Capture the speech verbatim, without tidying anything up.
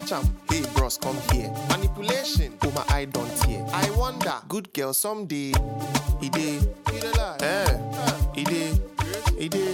Champ, hey bros, come here. Manipulation, oh my eye don't hear. I wonder, good girl someday. He did, he did, eh? He did, he did.